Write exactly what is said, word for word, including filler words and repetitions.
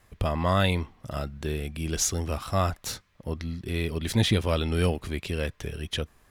פעמיים עד גיל עשרים ואחת, עוד, עוד לפני שהיא עברה לניו יורק והכירה את ריצ'רד